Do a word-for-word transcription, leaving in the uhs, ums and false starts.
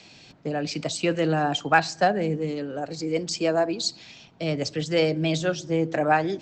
de la licitació de la subhasta de, de la residència d'avis, eh, després de mesos de treball